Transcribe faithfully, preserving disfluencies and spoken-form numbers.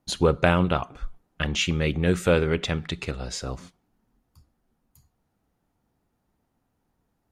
were bound up, and she made no further attempt to kill herself.